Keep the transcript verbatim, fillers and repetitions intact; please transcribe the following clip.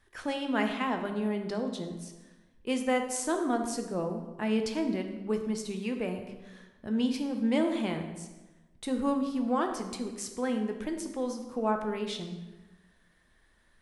claim I have on your indulgence is that some months ago I attended, with Mister Ewbank, a meeting of mill hands, to whom he wanted to explain the principles of cooperation.